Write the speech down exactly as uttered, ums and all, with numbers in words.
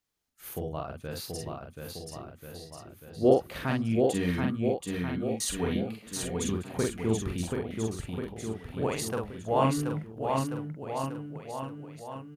for that adversity. For that adversity. What can you what do? Can you do this week to equip your people? What is the one, the one, the one, the one,